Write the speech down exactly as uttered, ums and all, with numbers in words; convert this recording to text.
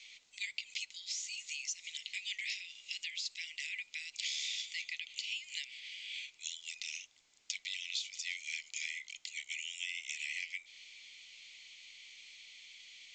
Where can people see these? I mean, I wonder how others found out about them if they could obtain them. Well, Linda, to be honest with you, I'm by appointment only, and I haven't